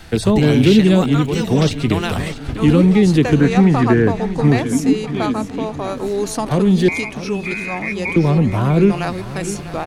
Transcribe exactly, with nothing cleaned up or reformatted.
그래서 완전히 그냥 일본을 동화시키겠다. 이런 게 이제 그들 식민지대 바로 이제 또 하는 말을